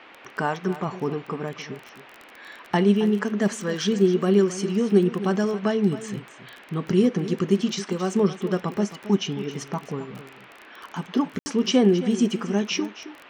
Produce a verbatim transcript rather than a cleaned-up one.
каждым походом к врачу. Оливия никогда в своей жизни не болела серьезно и не попадала в больницы, но при этом гипотетическая возможность туда попасть очень ее беспокоила. А вдруг при случайном визите к врачу